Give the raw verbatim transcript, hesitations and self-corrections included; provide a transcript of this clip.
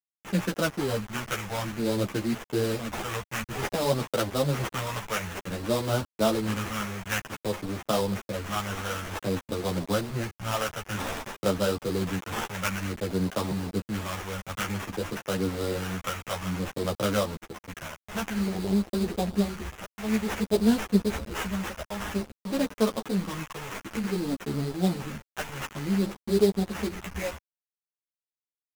właśnie się trafiło, ten błądy, one te listy absolutnie zostało one sprawdzone, zostało one błędnie sprawdzone, dalej nie rozumiem, w jaki sposób zostało one sprawdzone, że zostały sprawdzone błędnie, no ale to też sprawdzają to ludzie, nie będę mi tego nikomu nie dokonywał, na pewno się cieszę z tego, że ten problem został naprawiony przez kilka. Na tym nie to nie błędy, bo nie jest podmiotny, to jest osób, dyrektor okręgowy komisji egzaminacyjnej w Łomży, Agnieszka Milion, nie równo to się